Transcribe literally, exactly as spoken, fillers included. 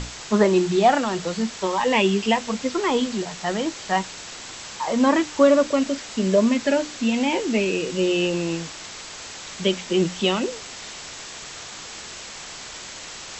pues en invierno, entonces toda la isla, porque es una isla, ¿sabes? O sea, no recuerdo cuántos kilómetros tiene de, de, de extensión.